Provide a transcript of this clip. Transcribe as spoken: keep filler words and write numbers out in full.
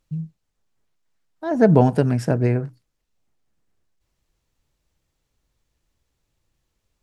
Mas é bom também saber.